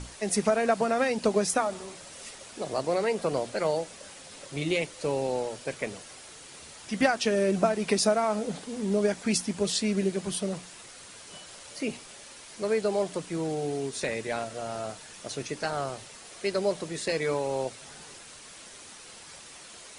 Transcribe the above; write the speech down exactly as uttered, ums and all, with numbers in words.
Si farei l'abbonamento quest'anno? No, l'abbonamento no, però biglietto perché no? Ti piace il Bari che sarà, nuovi acquisti possibili che possono? Sì, lo vedo molto più seria, la, la società, vedo molto più serio